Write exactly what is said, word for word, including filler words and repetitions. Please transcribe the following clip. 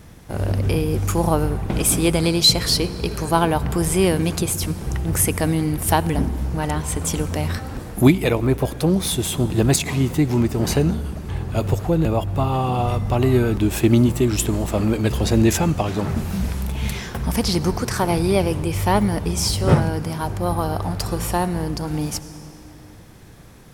et pour euh, essayer d'aller les chercher et pouvoir leur poser euh, mes questions. Donc c'est comme une fable, voilà, cette île au père. Oui, alors mais pourtant, ce sont de la masculinité que vous mettez en scène. Euh, pourquoi n'avoir pas parlé de féminité justement, enfin mettre en scène des femmes par exemple? En fait, j'ai beaucoup travaillé avec des femmes et sur euh, des rapports euh, entre femmes dans mes